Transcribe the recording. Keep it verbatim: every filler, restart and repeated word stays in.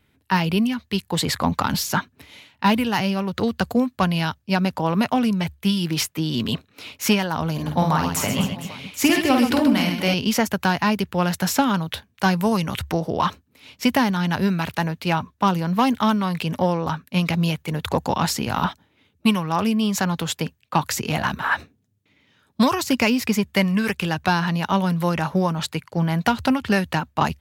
äidin ja pikkusiskon kanssa. Äidillä ei ollut uutta kumppania ja me kolme olimme tiivis tiimi. Siellä olin oma itseni. Silti oli tunne, ettei isästä tai äitipuolesta saanut tai voinut puhua. Sitä en aina ymmärtänyt ja paljon vain annoinkin olla, enkä miettinyt koko asiaa. Minulla oli niin sanotusti kaksi elämää. Murrosikä iski sitten nyrkillä päähän ja aloin voida huonosti, kun en tahtonut löytää paikkaa.